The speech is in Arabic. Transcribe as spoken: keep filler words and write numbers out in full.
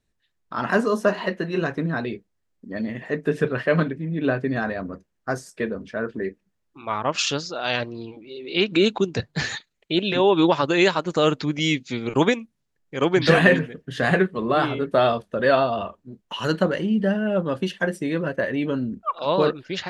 انا حاسس اصلا الحته دي اللي هتنهي عليه، يعني حته الرخامه اللي فيه دي اللي هتنهي عليه عامه، حاسس كده مش عارف ليه. ما اعرفش يس- يعني ايه ايه كنت ايه اللي هو بيقول حاطط ايه، حاطط ار اتنين دي في روبن؟ روبن مش ده ولا ايه عارف ده؟ مش عارف والله، في حاططها في طريقه، حاططها بعيده، ما فيش حارس يجيبها تقريبا. اه كور... مفيش